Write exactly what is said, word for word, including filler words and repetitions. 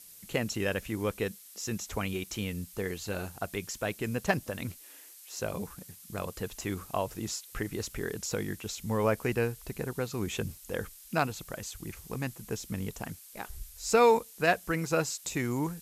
can see that if you look at since twenty eighteen, there's a, a big spike in the tenth inning. So relative to all of these previous periods. So you're just more likely to, to get a resolution there. Not a surprise. We've lamented this many a time. Yeah. So that brings us to